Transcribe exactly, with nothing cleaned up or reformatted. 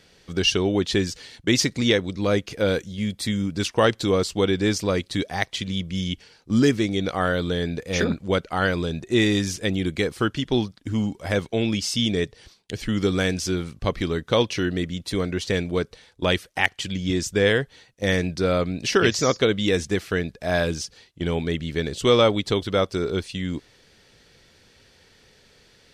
of the show, which is basically I would like uh, you to describe to us what it is like to actually be living in Ireland and sure. what Ireland is, and you know, get for people who have only seen it through the lens of popular culture, maybe to understand what life actually is there. And um, sure, yes. it's not going to be as different as, you know, maybe Venezuela. We talked about a, a few